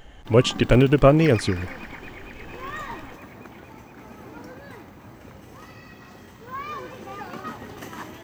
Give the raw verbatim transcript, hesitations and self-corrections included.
Much depended upon the answer.